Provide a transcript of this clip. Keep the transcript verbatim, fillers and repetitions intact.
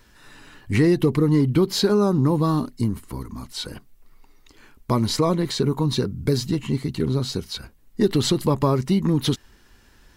že je to pro něj docela nová informace. Pan Sládek se dokonce bezděčně chytil za srdce. Je to sotva pár týdnů, co